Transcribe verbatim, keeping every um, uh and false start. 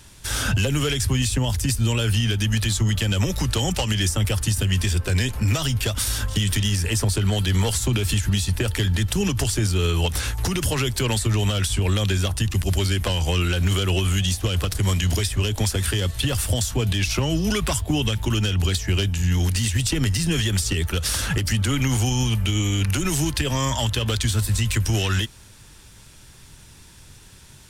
La nouvelle exposition Artistes dans la ville a débuté ce week-end à Montcoutan. Parmi les cinq artistes invités cette année, Marika, qui utilise essentiellement des morceaux d'affiches publicitaires qu'elle détourne pour ses œuvres. Coup de projecteur dans ce journal sur l'un des articles proposés par la nouvelle revue d'histoire et patrimoine du Bressuirais consacrée à Pierre-François Deschamps, ou le parcours d'un colonel bressuirais du au dix-huitième et dix-neuvième siècle. Et puis deux nouveaux, de, deux nouveaux terrains en terre battue synthétique pour les